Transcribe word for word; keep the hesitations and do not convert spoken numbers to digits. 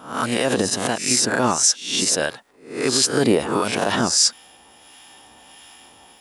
"Any evidence of that piece of glass?" she said. "It was Lydia who entered the house."